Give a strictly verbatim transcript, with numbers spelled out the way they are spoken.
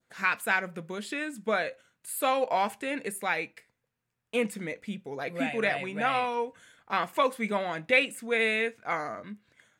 hops out of the bushes, but so often it's like intimate people, like people right, that right, we right. know, uh, folks we go on dates with. Um,